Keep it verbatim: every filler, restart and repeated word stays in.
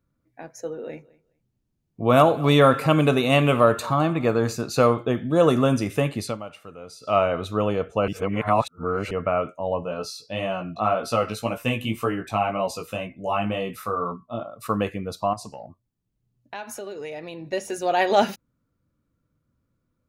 Absolutely. Well, we are coming to the end of our time together. So, so really, Lindsay, thank you so much for this. Uh, it was really a pleasure to about all of this. And uh, so I just want to thank you for your time and also thank Limeade for, uh, for making this possible. Absolutely. I mean, this is what I love.